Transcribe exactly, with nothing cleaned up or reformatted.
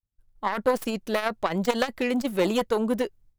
Auto சீட்ல பஞ்செல்லாம் கிழிஞ்சு வெளிய தொங்குது.